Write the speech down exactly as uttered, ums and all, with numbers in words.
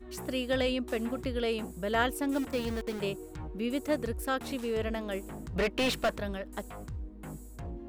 സ്ത്രീകളെയും പെൺകുട്ടികളെയും ബലാത്സംഗം ചെയ്യുന്നതിന്റെ വിവിധ ദൃക്സാക്ഷി വിവരണങ്ങൾ ബ്രിട്ടീഷ് പത്രങ്ങൾ